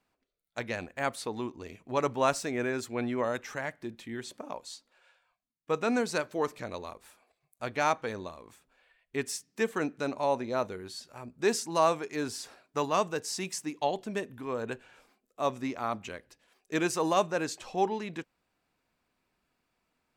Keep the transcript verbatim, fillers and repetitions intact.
Again, absolutely. What a blessing it is when you are attracted to your spouse. But then there's that fourth kind of love, agape love. It's different than all the others. Um, this love is the love that seeks the ultimate good of the object. It is a love that is totally determined